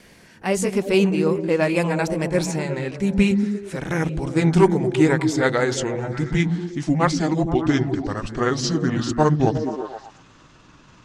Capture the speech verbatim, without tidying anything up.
A ese jefe indio le darían ganas de meterse en el tipi, cerrar por dentro como quiera que se haga eso en un tipi y fumarse algo potente para abstraerse del espanto.